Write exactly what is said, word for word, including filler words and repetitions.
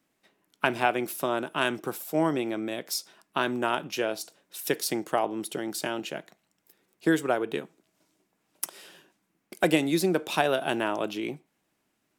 I'm having fun. I'm performing a mix. I'm not just fixing problems during sound check. Here's what I would do. Again, using the pilot analogy,